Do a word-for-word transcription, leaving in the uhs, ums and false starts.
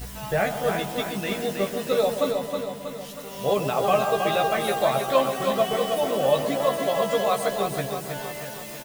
Bank नीति की नहीं मु प्रकृत रे असल मो नाबालक पिला एक अकाउंट खोलवा को अधिक सहयोग आशा करथिल।